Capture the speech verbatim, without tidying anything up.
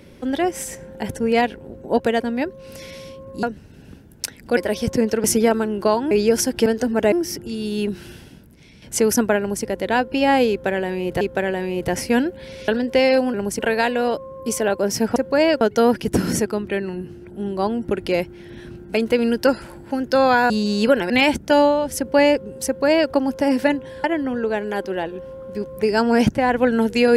Londres a estudiar ópera también. Y traje estos instrumentos que se llaman gong, maravillosos, que eventos maravillosos y se usan para la musicoterapia y para la medita y para la meditación. Realmente una música regalo y se lo aconsejo. Se puede a todos que todos se compren un, un gong porque veinte minutos junto a y bueno, en esto se puede se puede como ustedes ven en un lugar natural. Digamos, este árbol nos dio